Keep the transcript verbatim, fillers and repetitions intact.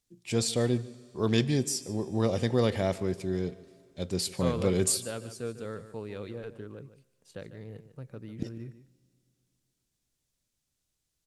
Just started, or maybe it's we're, we're I think we're like halfway through it at this point, oh, like but it's the episodes aren't fully out yet. They're like staggering it, like how they usually do.